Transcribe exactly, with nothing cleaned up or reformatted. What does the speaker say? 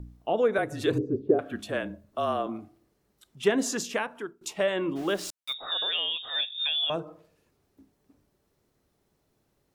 all the way back to Genesis chapter ten. Um, Genesis chapter ten lists